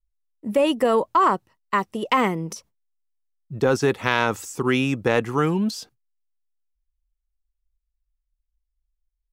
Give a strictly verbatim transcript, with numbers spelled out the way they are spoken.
They go up at the end. Does it have three bedrooms?